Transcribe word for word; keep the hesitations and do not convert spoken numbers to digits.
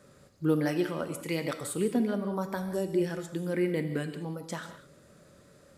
Belum lagi kalau istri ada kesulitan dalam rumah tangga, dia harus dengerin dan bantu memecahkan.